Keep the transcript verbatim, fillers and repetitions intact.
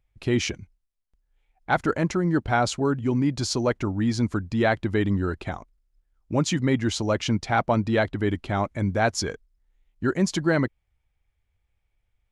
Authentication. After entering your password, you'll need to select a reason for deactivating your account. Once you've made your selection, tap on Deactivate Account, and that's it. Your Instagram account